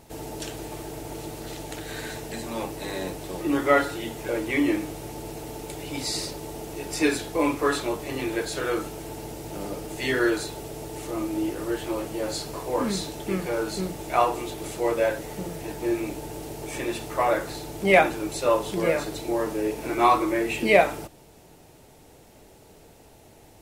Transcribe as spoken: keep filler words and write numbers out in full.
In regards to uh, union, he's it's his own personal opinion that sort of uh, veers from the original Yes course, mm-hmm. because mm-hmm. albums before that mm-hmm. had been finished products yeah. into themselves, whereas yeah. it's more of a, an amalgamation. Yeah.